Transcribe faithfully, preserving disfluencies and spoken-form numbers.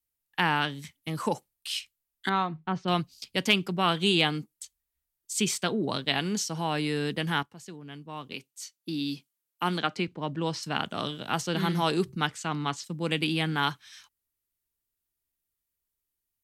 är en chock. Ja. Alltså, jag tänker bara rent sista åren så har ju den här personen varit i andra typer av blåsväder. Alltså mm. han har uppmärksammats för både det ena